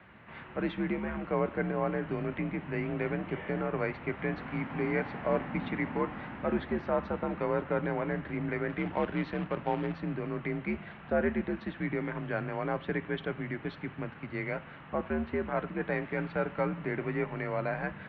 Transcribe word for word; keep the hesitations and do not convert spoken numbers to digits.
और इस वीडियो में हम कवर करने वाले हैं दोनों टीम की प्लेइंग इलेवन, कैप्टन और वाइस कैप्टन, की प्लेयर्स और पिच रिपोर्ट। और उसके साथ साथ हम कवर करने वाले हैं ड्रीम इलेवन टीम और रिसेंट परफॉर्मेंस इन दोनों टीम की। सारे डिटेल्स इस वीडियो में हम जानने वाले हैं। आपसे रिक्वेस्ट है वीडियो को स्किप मत कीजिएगा। और फ्रेंड्स, ये भारत के टाइम के अनुसार कल डेढ़ बजे होने वाला है।